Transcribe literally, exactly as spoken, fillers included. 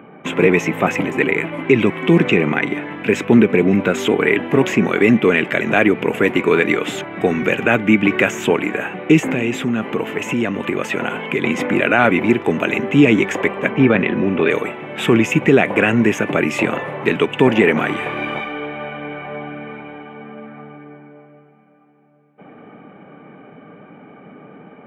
breves y fáciles de leer. El doctor Jeremiah responde preguntas sobre el próximo evento en el calendario profético de Dios, con verdad bíblica sólida. Esta es una profecía motivacional que le inspirará a vivir con valentía y expectativa en el mundo de hoy. Solicite la gran desaparición del doctor Jeremiah.